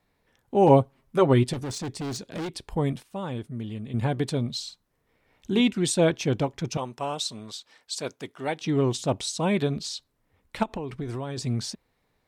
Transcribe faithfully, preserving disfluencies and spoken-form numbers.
or the weight of the city's eight point five million inhabitants. Lead researcher Doctor John Parsons said the gradual subsidence, coupled with rising